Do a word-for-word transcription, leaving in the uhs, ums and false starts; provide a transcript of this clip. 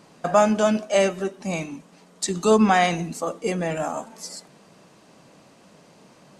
abandoned everything to go mining for emeralds.